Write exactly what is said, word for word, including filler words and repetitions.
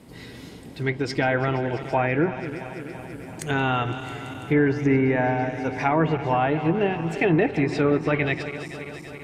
To make this guy run a little quieter. Um, here's the uh, the power supply. Isn't that, it's kind of nifty. So it's like an ex